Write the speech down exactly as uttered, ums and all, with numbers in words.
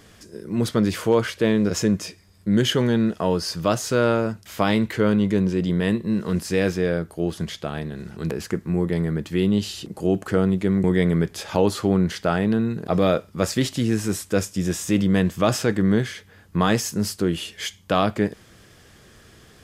muss man sich vorstellen, das sind Mischungen aus Wasser, feinkörnigen Sedimenten und sehr, sehr großen Steinen. Und es gibt Murgänge mit wenig grobkörnigem, Murgänge mit haushohen Steinen. Aber was wichtig ist, ist, dass dieses Sediment-Wasser-Gemisch meistens durch starke